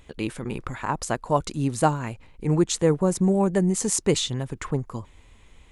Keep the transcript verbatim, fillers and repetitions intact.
Luckily for me, perhaps, I caught Eve's eye, in which there was more than the suspicion of a twinkle.